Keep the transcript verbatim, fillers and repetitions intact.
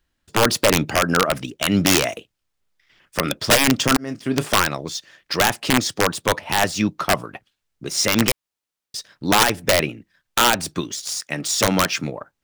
sports betting partner of the N B A. From the play-in tournament through the finals, DraftKings Sportsbook has you covered with same-game games, live betting, odds boosts, and so much more.